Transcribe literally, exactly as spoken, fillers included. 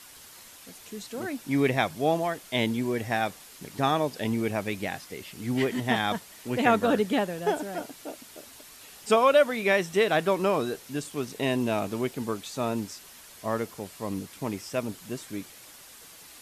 That's a true story. You would have Walmart, and you would have McDonald's, and you would have a gas station. You wouldn't have Wickenburg. They all go together, that's right. So whatever you guys did, I don't know. This was in uh, the Wickenburg Sun's article from the twenty-seventh this week.